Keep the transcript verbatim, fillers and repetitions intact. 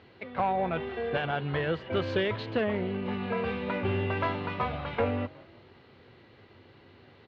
On it, then I'd miss the sixteen.